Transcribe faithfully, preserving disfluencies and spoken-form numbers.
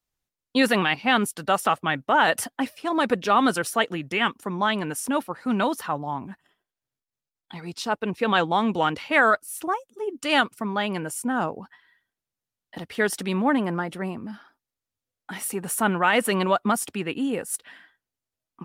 Using my hands to dust off my butt, I feel my pajamas are slightly damp from lying in the snow for who knows how long. I reach up and feel my long blonde hair slightly damp from laying in the snow. It appears to be morning in my dream. I see the sun rising in what must be the east.